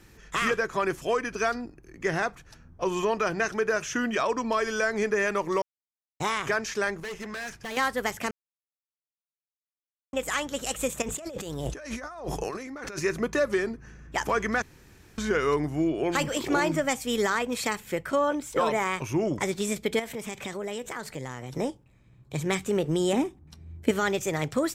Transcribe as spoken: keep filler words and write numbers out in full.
Hier hat er keine Freude dran gehabt. Also Sonntagnachmittag schön die Automeile lang, hinterher noch lo- ja. ganz schlank weggemacht. Naja, sowas kann man jetzt eigentlich existenzielle Dinge. Ja, ich auch. Und ich mach das jetzt mit Devin. Ja. Voll gemacht. Das ist ja irgendwo um... Heiko, ich meine um, sowas wie Leidenschaft für Kunst ja, oder... Ach so. Also dieses Bedürfnis hat Carola jetzt ausgelagert, ne? Das macht sie mit mir. Wir waren jetzt in ein Post...